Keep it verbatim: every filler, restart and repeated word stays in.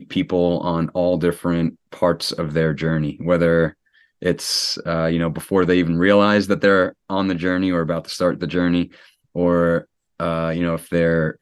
people on all different parts of their journey, whether it's, uh, you know, before they even realize that they're on the journey or about to start the journey, or, uh, you know, if they're